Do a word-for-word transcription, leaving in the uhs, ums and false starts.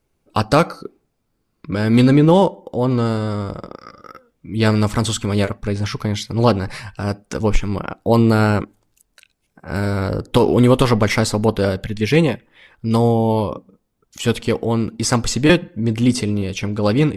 А так, Минамино, он... Я на французский манер произношу, конечно. Ну ладно, в общем, он... То, у него тоже большая свобода передвижения, но все-таки он и сам по себе медлительнее, чем Головин,